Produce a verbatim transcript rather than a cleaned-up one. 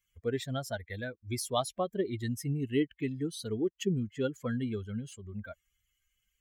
कॉर्पोरेशनासारकेल्या विस्वासपात्र एजन्सींनी rate केल्ल्यो सर्वोच्च mutual fund येवजण्यो सोदून काड.